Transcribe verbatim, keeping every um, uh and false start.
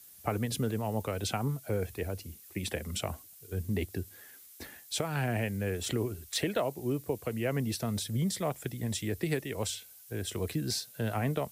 parlamentsmedlemmer om at gøre det samme. Det har de fleste af dem så nægtet. Så har han slået teltet op ude på premierministerens vinslot, fordi han siger, at det her det er også Slovakiets ejendom.